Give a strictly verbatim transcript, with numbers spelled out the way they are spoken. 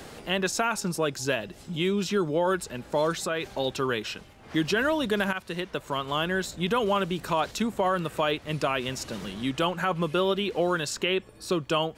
And assassins like Zed, use your wards and Farsight alteration. You're generally going to have to hit the frontliners. You don't want to be caught too far in the fight and die instantly. You don't have mobility or an escape, so don't